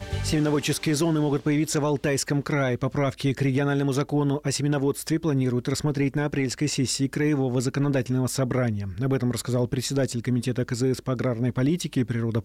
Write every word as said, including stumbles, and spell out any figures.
Семеноводческие зоны могут появиться в Алтайском крае. Поправки к региональному закону о семеноводстве планируют рассмотреть на апрельской сессии Краевого законодательного собрания. Об этом рассказал председатель комитета ка зэ эс по аграрной политике и природопользованию